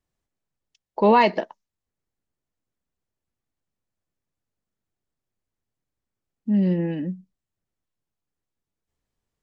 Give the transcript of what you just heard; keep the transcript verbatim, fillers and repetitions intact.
国外的。嗯，